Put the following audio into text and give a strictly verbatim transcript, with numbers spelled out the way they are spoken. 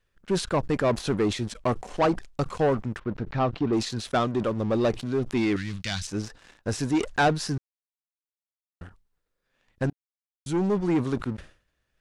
Spectroscopic observations are quite accordant with the calculations founded on the molecular theory of gases as to the absence of and presumably of liquid